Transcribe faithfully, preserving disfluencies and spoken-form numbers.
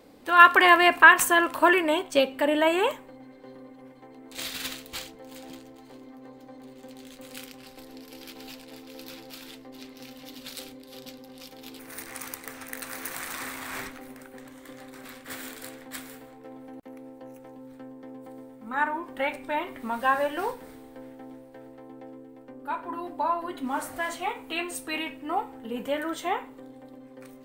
તો આપણે હવે પાર્સલ ખોલીને ચેક કરી લઈએ। મારું ટ્રેક પેન્ટ મગાવેલું કપડું બહુ જ મસ્ત છે, ટીમ સ્પિરિટનું લીધેલું છે।